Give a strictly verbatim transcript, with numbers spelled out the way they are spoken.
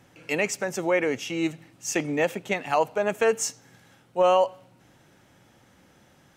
Inexpensive way to achieve significant health benefits? Well,